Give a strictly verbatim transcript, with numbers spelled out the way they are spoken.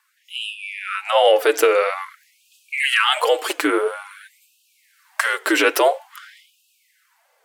Et, non, en fait, il euh, y a un Grand Prix que, que, que j'attends.